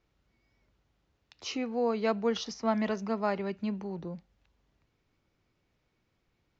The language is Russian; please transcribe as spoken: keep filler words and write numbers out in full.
чего я больше с вами разговаривать не буду